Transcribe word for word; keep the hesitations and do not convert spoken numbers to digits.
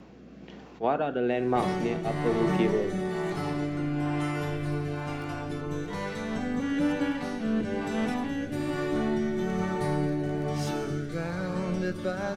What are the landmarks near Upper Wilkie Road? Surrounded by